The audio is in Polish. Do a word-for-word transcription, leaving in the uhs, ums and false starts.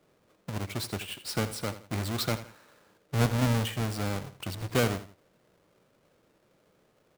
uroczystość serca Jezusa, modlimy się za prezbiterów.